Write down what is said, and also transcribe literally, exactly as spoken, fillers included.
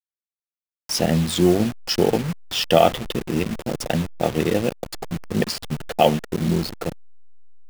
Sein Sohn John startete ebenfalls eine Karriere als Komponist und Country-Musiker.